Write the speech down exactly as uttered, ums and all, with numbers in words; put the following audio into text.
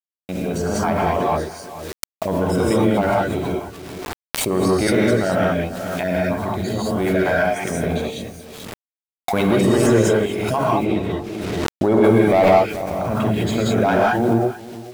in the society of the civil hierarchy through skill experiment and computational estimation. When this research is completed, we will develop a computational design tool